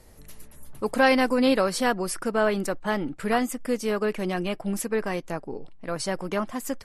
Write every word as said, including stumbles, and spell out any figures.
우크라이나군이 러시아 모스크바와 인접한 브란스크 지역을 겨냥해 공습을 가했다고 러시아 국영 타스